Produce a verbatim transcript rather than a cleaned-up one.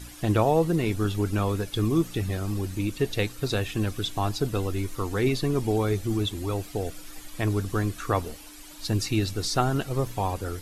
and all the neighbors would know that to move to him would be to take possession of responsibility for raising a boy who is willful and would bring trouble, since he is the son of a father